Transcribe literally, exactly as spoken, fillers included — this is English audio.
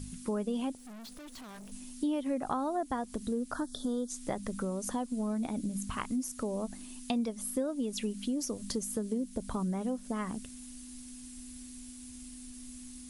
Before they had finished their talk, he had heard all about the blue cockades that the girls had worn at Miss Patten's school and of Sylvia's refusal to salute the palmetto flag.